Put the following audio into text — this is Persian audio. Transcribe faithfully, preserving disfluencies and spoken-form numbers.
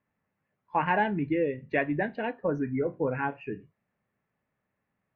خواهرم می‌گه جدیداً چقدر تازگی‌ها پرحرف شدی.